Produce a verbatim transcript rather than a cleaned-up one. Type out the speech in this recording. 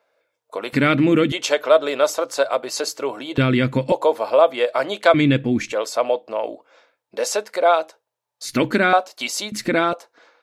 Kolikrát mu rodiče kladli na srdce, aby sestru hlídal jako oko v hlavě a nikam ji nepouštěl samotnou. Desetkrát? Stokrát? Tisíckrát?